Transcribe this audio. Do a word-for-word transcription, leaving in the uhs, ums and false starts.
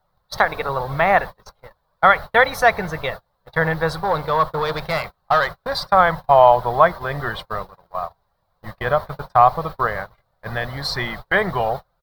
I'm starting to get a little mad at this kid. All right, thirty seconds again. I turn invisible and go up the way we came. All right, this time, Paul, the light lingers for a little while. You get up to the top of the branch, and then you see Bingle